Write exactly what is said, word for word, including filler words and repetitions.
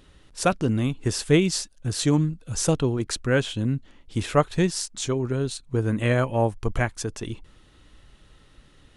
Suddenly, his face assumed a subtle expression. He shrugged his shoulders with an air of perplexity.